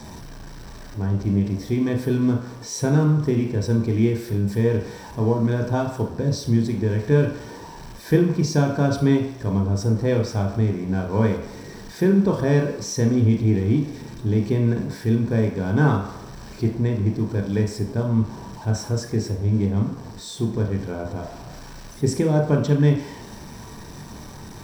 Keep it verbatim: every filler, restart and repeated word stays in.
Nineteen eighty three میں film صنم تیری قسم کے لیے فلم فیئر ایوارڈ ملا تھا for best music director. Film کی اسٹار کاسٹ میں کمل حسن تھے اور ساتھ میں رینا روئے. فلم تو خیر سیمی ہٹ ہی رہی، لیکن فلم کا ایک گانا کتنے بھی تو کر لے ستم ہنس ہنس کے سہیں گے ہم سپر ہٹ رہا تھا. اس کے بعد پنچم نے